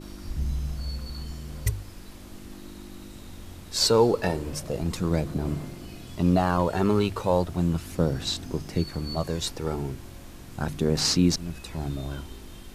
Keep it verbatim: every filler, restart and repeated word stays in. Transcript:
So ends the interregnum, and now Emily Kaldwin the First will take her mother's throne after a season of turmoil.